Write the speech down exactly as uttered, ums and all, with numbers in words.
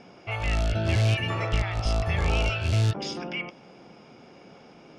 They're eating the cats. They're eating the people.